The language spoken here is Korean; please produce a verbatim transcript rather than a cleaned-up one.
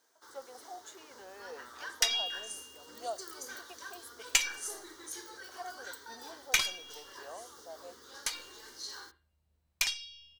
적인 성추위를 발생하는 몇몇 특이 케이스들이 있고 카레블의 김훈선 선생이 그랬고요. 그 다음에